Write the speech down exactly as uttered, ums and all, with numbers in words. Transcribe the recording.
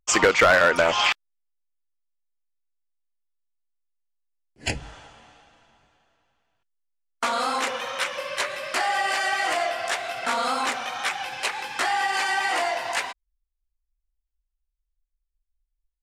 to go try hard now.